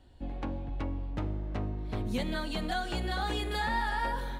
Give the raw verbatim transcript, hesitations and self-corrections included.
You know, you know, you know, you know.